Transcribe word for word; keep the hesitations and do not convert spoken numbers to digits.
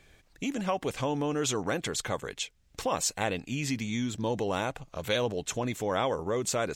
Even help with homeowners or renters coverage. Plus, add an easy-to-use mobile app, available twenty-four hour roadside